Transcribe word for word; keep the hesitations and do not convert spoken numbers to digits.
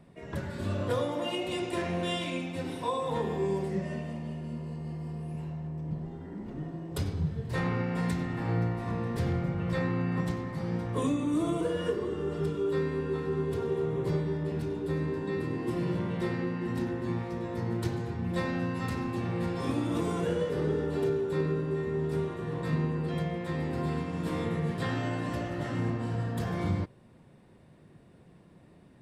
Knowing you can make it whole.